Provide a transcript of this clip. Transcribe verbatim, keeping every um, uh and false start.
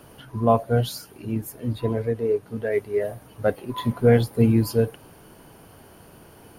Blockers is generally a good idea, but it requires the user